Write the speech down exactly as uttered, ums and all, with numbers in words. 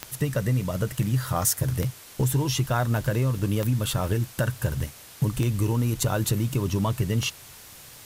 हफ्ते का दिन इबादत के लिए खास कर दें, उस रोज शिकार ना करें और दुनियावी मशागिल तर्क कर दें। उनके एक गिरोह ने यह चाल चली कि वो जुमा के दिन